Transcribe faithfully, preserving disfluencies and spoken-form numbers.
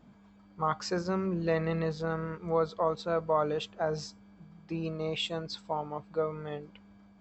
Marxism-Leninism was also abolished as the nation's form of government.